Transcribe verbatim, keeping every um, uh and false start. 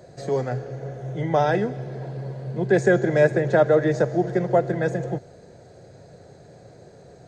Funciona em maio. No terceiro trimestre a gente abre a audiência pública e no quarto trimestre a gente publica.